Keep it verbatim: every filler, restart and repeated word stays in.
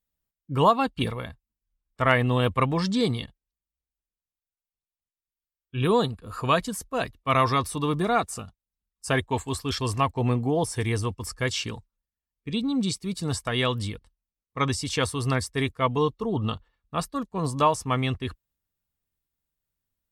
Глава первая. Тройное пробуждение. «Ленька, хватит спать, пора уже отсюда выбираться». Царьков услышал знакомый голос и резво подскочил. Перед ним действительно стоял дед. Правда, сейчас узнать старика было трудно, настолько он сдал с момента их